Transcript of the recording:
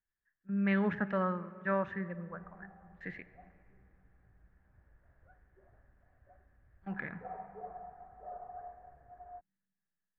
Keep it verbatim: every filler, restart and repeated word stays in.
Me gusta todo, yo soy de muy buen comer. Sí, sí. Ok.